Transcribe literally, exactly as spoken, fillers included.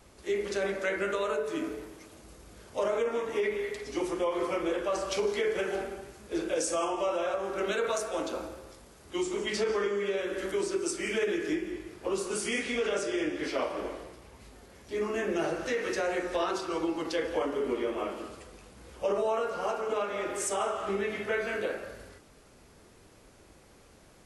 एक बेचारी प्रेग्नेंट औरत थी, और अगर वो एक जो फोटोग्राफर मेरे पास छुप के फिर वो इस्लामाबाद आया, वो फिर मेरे पास पहुंचा कि उसको पीछे पड़ी हुई है क्योंकि उससे तस्वीर लेनी थी, और उस तस्वीर की वजह से ये इंकशाफ हुआ कि इन्होंने नहते बेचारे पांच लोगों को चेक पॉइंट पे गोलियां मार दी, और वो औरत हाथ उठा रही है, सात महीने की प्रेग्नेंट है।